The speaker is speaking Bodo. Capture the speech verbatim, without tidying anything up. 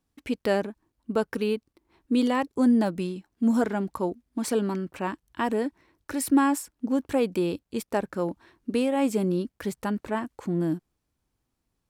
फितर, बकरीद, मिलाद उन नबी, मुहर्रमखौ मुसलमानफ्रा आरो क्रिसमास, गुड फ्राइडे, ईस्टारखौ बे रायजोनि खृष्टानफ्रा खुङो।